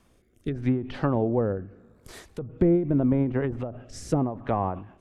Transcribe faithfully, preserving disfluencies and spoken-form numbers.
is the eternal Word. The babe in the manger is the Son of God.